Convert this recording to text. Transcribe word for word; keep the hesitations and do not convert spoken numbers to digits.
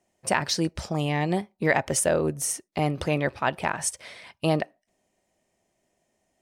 to actually plan your episodes and plan your podcast. And